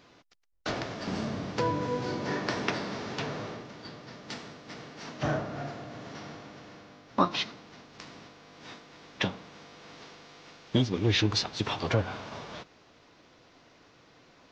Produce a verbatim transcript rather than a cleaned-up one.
王师，朕，你怎么闷声不响就跑到这儿来了？